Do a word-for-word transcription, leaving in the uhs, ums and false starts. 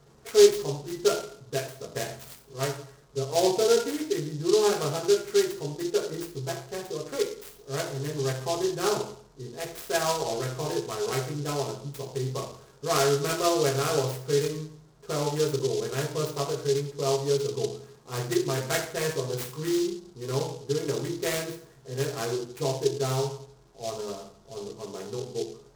trades completed, that's the best, right? The alternative, if you do not have one hundred trades completed, is to backtest your trades, right? And then record it down in Excel or record it by writing down on a piece of paper. Right, I remember when I was trading twelve years ago, when I first started trading twelve years ago, I did my backtest on the screen, you know, during the weekend, and then I would jot it down on a on, on my notebook.